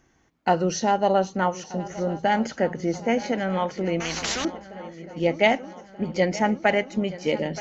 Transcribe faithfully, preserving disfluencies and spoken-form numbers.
adossada a les naus confrontants que existeixen en els límits sud i aquest mitjançant parets mitgeres.